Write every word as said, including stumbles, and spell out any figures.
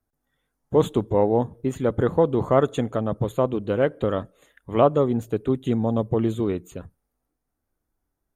Поступово, після приходу Харченка на посаду директора, влада в інституті монополізується.